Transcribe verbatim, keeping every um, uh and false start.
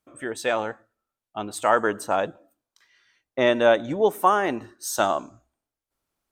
if you're a sailor, on the starboard side, and uh, you will find some